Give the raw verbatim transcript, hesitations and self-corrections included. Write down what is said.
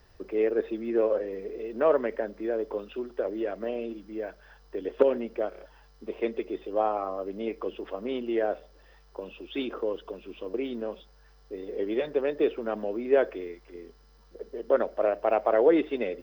porque he recibido eh, enorme cantidad de consultas vía mail, vía telefónica, de gente que se va a venir con sus familias, con sus hijos, con sus sobrinos. Eh, evidentemente es una movida que, que bueno, para, para Paraguay es inédita.